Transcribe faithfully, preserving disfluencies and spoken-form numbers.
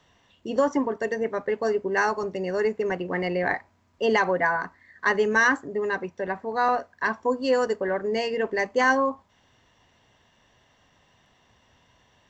y dos envoltorios de papel cuadriculado contenedores de marihuana elaborada, además de una pistola a fogueo de color negro plateado